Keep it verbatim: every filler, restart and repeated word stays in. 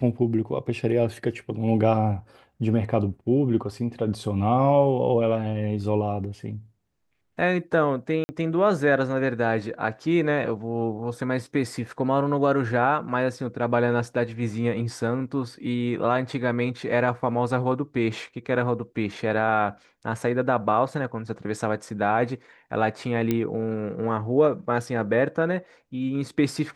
com o público? A peixaria ela fica tipo num lugar de mercado público, assim, tradicional, ou ela é isolada, assim? É, então, tem, tem duas eras, na verdade. Aqui, né, eu vou, vou ser mais específico. Eu moro no Guarujá, mas assim, eu trabalho na cidade vizinha, em Santos, e lá antigamente era a famosa Rua do Peixe. O que que era a Rua do Peixe? Era a saída da balsa, né, quando você atravessava de cidade. Ela tinha ali um- uma rua, assim, aberta, né, e em específico